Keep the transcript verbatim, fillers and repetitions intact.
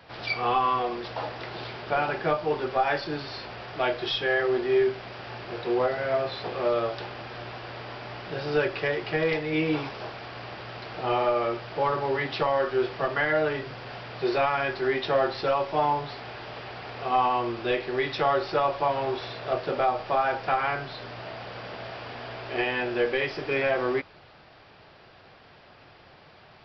Um, found a couple of devices I'd like to share with you at the warehouse. Uh, this is a K and E uh, portable recharger, primarily designed to recharge cell phones. Um, they can recharge cell phones up to about five times, and they basically have a re